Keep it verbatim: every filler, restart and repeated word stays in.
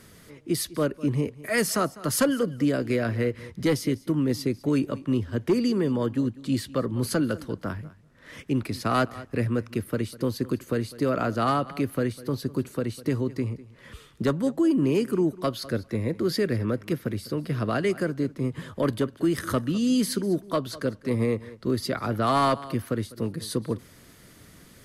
इस पर इन्हें ऐसा तसल्लुत दिया गया है जैसे तुम में से कोई अपनी हथेली में मौजूद चीज पर मुसल्लत होता है। इनके साथ रहमत के फरिश्तों से कुछ फरिश्ते और अजाब के फरिश्तों से कुछ फरिश्ते होते हैं। जब वो कोई नेक रूह कब्ज करते हैं तो उसे रहमत के फरिश्तों के हवाले कर देते हैं, और जब कोई खबीस रूह कब्ज करते हैं तो इसे अजाब के फरिश्तों के सुपुर्द